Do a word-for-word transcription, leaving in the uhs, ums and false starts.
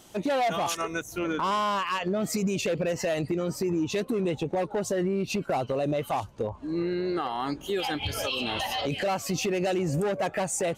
Chi aveva fatto? No, non nessuno. Ah, non si dice ai presenti, non si dice. Tu invece qualcosa di riciclato l'hai mai fatto? Mm, no, anch'io sempre stato onesto. I classici regali svuota cassette.